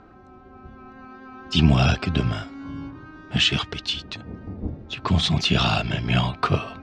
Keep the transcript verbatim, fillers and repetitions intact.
Dis-moi que demain, ma chère petite, tu consentiras à m'aimer encore.